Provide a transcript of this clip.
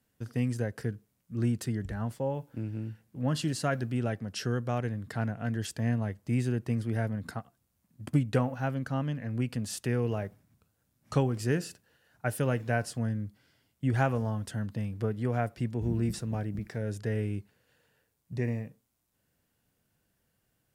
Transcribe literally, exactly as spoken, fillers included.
the things that could lead to your downfall. Mm-hmm. Once you decide to be like mature about it and kind of understand like these are the things we have in com- we don't have in common and we can still like coexist, I feel like that's when you have a long-term thing. But you'll have people who leave somebody because they didn't